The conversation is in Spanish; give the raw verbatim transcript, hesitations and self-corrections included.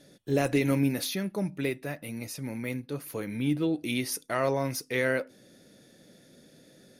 La denominación completa en ese momento fue Middle East Airlines Air.